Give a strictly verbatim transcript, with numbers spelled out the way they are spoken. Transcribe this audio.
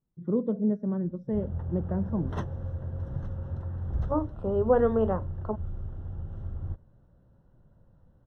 disfruto el fin de semana, entonces me canso mucho. Ok, bueno, mira, como